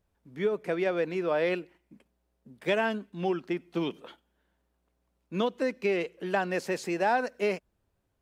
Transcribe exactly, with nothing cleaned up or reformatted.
vio que había venido a él gran multitud. Note que la necesidad es